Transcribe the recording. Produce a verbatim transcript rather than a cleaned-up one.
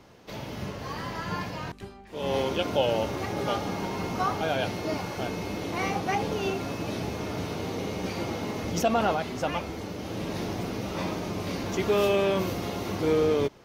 個一個係係係二十蚊係咪？二十蚊。지금 그